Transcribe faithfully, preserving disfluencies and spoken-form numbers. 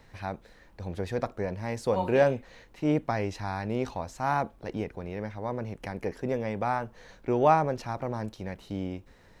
ครับเดี๋ยวผมจะช่วยตักเตือนให้ส่วนเรื่องที่ไปช้านี่ขอทราบละเอียดกว่านี้ได้ไหมครับว่ามันเหตุการณ์เกิดขึ้นยังไงบ้างหรือว่ามันช้าประมาณกี่นาที